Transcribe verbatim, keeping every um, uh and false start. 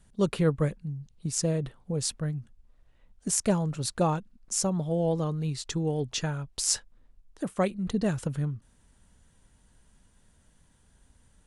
"Look here, Breton," he said, whispering. "The scoundrel's got some hold on these two old chaps. They're frightened to death of him."